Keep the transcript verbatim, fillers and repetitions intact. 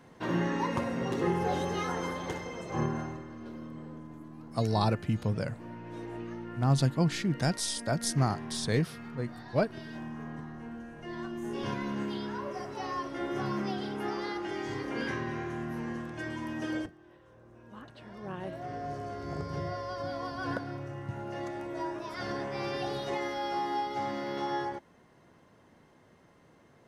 A lot of people there. And I was like, oh shoot, that's that's not safe. Like, what? Watch her ride.